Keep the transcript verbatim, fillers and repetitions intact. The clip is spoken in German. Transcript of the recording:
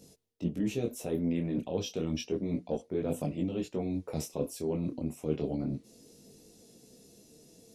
Die Bücher zeigen neben den Ausstellungsstücken auch Bilder von Hinrichtungen, Kastrationen und Folterungen.